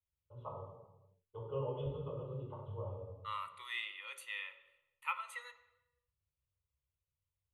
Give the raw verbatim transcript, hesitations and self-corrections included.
很好哎，有割肉面是真的自己长出来的。啊，对，而且他们现在